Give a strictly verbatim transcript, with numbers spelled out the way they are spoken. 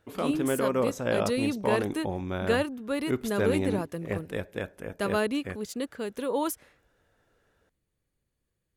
fram till mig då och då säga att min spaning om uh, uppställningen ett ett ett ett ett ett